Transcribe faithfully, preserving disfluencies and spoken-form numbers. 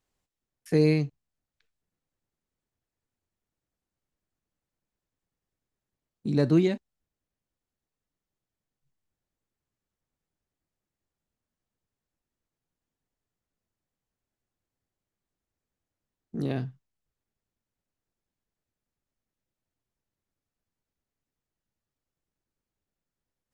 Sí, ¿y la tuya? Ya.